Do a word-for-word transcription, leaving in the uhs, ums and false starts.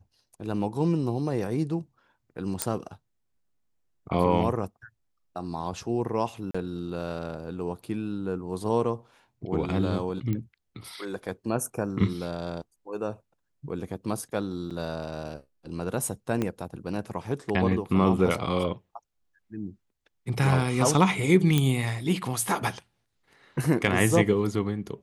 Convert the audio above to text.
لما جم ان هما يعيدوا المسابقة في اه. المرة التانية، لما عاشور راح لل... لوكيل الوزارة وال... وقال له وال... م- واللي كانت ماسكة ال... اسمه ايه ده، واللي كانت ماسكة ال... المدرسة التانية بتاعت البنات راحت له برضه كانت وكان نظرة، حصل اه. منه. انت لو يا حاول. صلاح يا ابني ليك مستقبل. كان عايز بالظبط. يجوزه بنته.